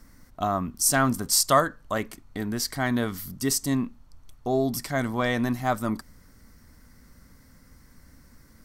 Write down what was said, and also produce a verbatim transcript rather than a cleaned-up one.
um, sounds that start like in this kind of distant, old kind of way, and then have them